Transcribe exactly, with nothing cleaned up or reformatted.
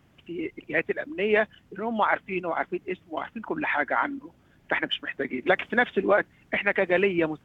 في الجهات الامنيه ان هم عارفينه وعارفين اسمه وعارفين كل حاجه عنه، فاحنا مش محتاجين. لكن في نفس الوقت احنا كجاليه